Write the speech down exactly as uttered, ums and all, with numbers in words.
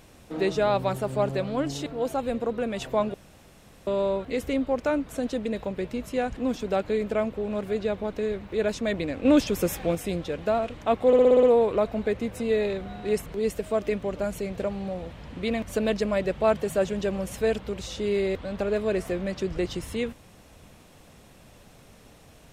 Deja a avansat foarte mult și o să avem probleme și cu Angola. Este important să încep bine competiția. Nu știu, dacă intram cu Norvegia, poate era și mai bine. Nu știu să spun sincer, dar acolo, la competiție, este, este foarte important să intrăm bine, să mergem mai departe, să ajungem în sferturi și, într-adevăr, este meciul decisiv.